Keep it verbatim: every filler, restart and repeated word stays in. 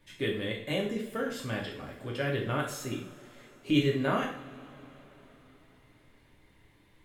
Good mate. And the first Magic Mike, which I did not see, he did not